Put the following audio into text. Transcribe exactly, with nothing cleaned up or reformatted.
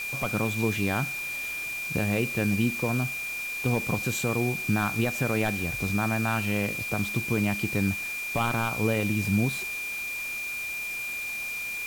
pak rozložia hej, ten výkon toho procesoru na viacero jadier. To znamená, že tam vstupuje nejaký ten paralelizmus.